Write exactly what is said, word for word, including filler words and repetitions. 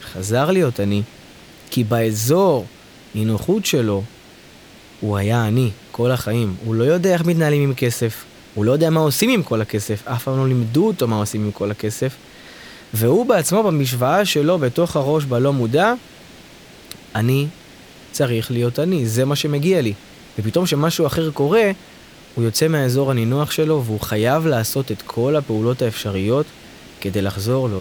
חזר להיות אני, כי באזור נינוחות שלו הוא היה אני כל החיים. הוא לא יודע איך מתנהלים עם כסף, הוא לא יודע מה עושים עם כל הכסף, אף פעם לא לימדו אותו מה עושים עם כל הכסף, והוא בעצמו במשוואה שלו בתוך הראש בלא מודע, אני צריך להיות אני, זה מה שמגיע לי. ופתאום שמשהו אחר קורה, הוא יוצא מהאזור הנינוח שלו, והוא חייב לעשות את כל הפעולות האפשריות כדי לחזור לו.